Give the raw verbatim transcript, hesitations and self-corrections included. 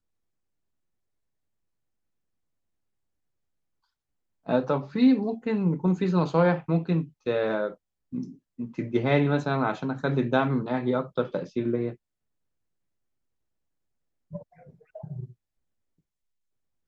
آه، طب في ممكن يكون في نصايح ممكن ت- تديها لي مثلا عشان أخلي الدعم من أهلي أكتر تأثير ليا؟